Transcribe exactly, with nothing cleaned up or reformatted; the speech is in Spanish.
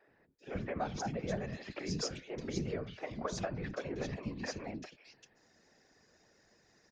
Los demás materiales escritos y en vídeo se encuentran disponibles en Internet.